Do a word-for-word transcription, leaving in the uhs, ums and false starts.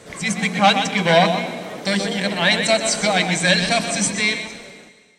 Sie ist bekannt geworden durch ihren Einsatz für ein Gesellschaftssystem,